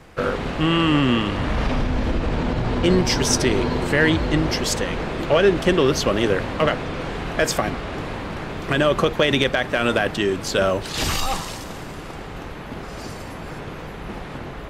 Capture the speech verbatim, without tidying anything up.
Hmm. Interesting. Very interesting. Oh, I didn't kindle this one either. Okay. That's fine. I know a quick way to get back down to that dude, so...